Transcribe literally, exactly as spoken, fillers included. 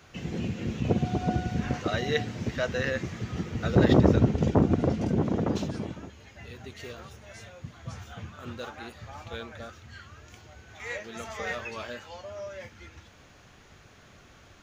आइए दिखाते हैं अगला स्टेशन। ये देखिए अंदर की ट्रेन का अभी लोग सोया हुआ है।